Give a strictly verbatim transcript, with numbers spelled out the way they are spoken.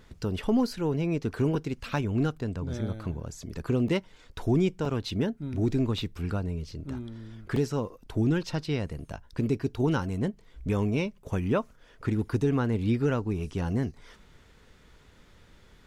어떤 혐오스러운 행위들 그런 것들이 다 용납된다고 네. 생각한 것 같습니다. 그런데 돈이 떨어지면 음. 모든 것이 불가능해진다. 음. 그래서 돈을 차지해야 된다. 근데 그 돈 안에는 명예, 권력 그리고 그들만의 리그라고 얘기하는